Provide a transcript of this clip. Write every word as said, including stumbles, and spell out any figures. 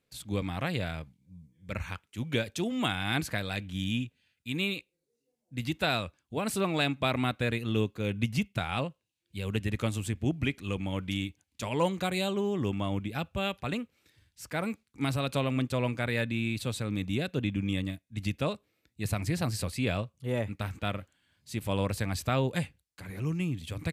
terus gue marah ya berhak juga. Cuman sekali lagi ini digital. Once lo ngelempar materi lo ke digital, ya udah jadi konsumsi publik. Lo mau dicolong karya lo, lo mau di apa? Paling sekarang masalah colong mencolong karya di sosial media atau di dunianya digital, ya sanksi sanksi sosial. Yeah. Entah ntar si followers yang ngasih tahu, eh karya lo nih dicontek